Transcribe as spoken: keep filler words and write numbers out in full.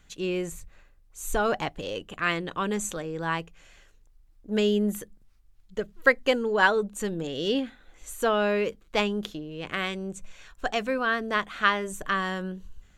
is so epic and honestly like means the freaking world to me. So thank you. And for everyone that has um